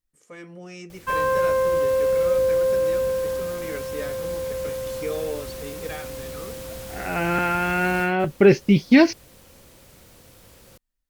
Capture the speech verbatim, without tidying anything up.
Fue muy diferente a la tuya. Yo creo, tengo entendido que fuiste a una universidad como que prestigiosa y grande, ¿no? Ah, prestigioso.